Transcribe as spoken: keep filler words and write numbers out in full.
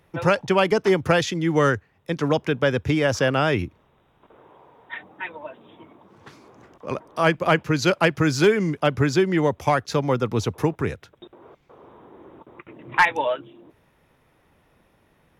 Do I get the impression you were interrupted by the P S N I? I was. Well, I, I, presu- I presume I presume you were parked somewhere that was appropriate. I was.